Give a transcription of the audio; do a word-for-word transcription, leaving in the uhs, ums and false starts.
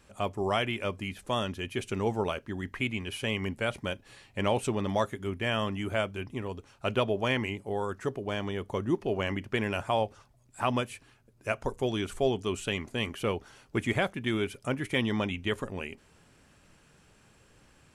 a variety of these funds. It's just an overlap. You're repeating the same investment. And also when the market goes down, you have the, you know, a double whammy or a triple whammy or quadruple whammy, depending on how, how much that portfolio is full of those same things. So what you have to do is understand your money differently.